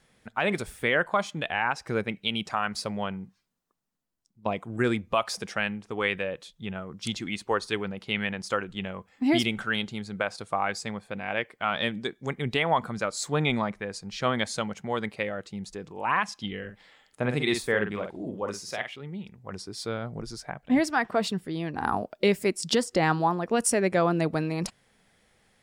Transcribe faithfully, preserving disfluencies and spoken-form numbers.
I think it's a fair question to ask, because I think anytime someone like really bucks the trend the way that, you know, G two Esports did when they came in and started, you know, Here's... beating Korean teams in best of five, same with Fnatic. Uh, and th- when, when Daewon comes out swinging like this and showing us so much more than K R teams did last year, then I think it is fair to be like, ooh, what does this actually mean? What is this, uh, what is this happening? Here's my question for you now. If it's just Daewon, like let's say they go and they win the entire